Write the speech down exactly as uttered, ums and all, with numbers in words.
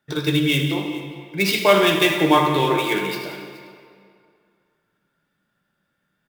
entretenimiento, principalmente como actor y guionista.